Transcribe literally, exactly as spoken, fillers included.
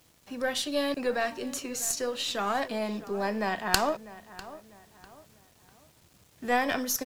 Brush again, go back into still shot and blend that out. Then I'm just going